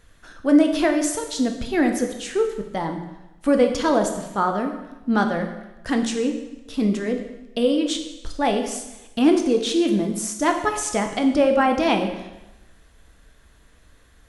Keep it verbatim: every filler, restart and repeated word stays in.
when they carry such an appearance of truth with them, for they tell us the father, mother, country, kindred, age, place, and the achievements step by step and day by day,